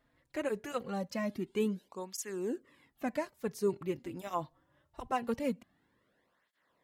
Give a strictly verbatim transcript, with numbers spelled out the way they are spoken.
Các đối tượng là chai thủy tinh, gốm sứ và các vật dụng điện tử nhỏ. Hoặc bạn có thể